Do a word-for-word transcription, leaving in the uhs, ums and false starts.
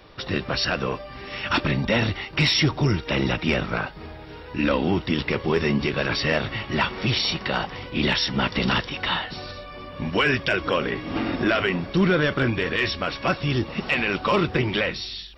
del pasado, aprender qué se oculta en la Tierra, lo útil que pueden llegar a ser la física y las matemáticas. Vuelta al cole. La aventura de aprender es más fácil en El Corte Inglés.